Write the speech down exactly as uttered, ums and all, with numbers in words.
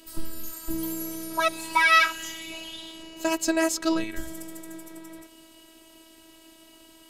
What's that? That's an escalator.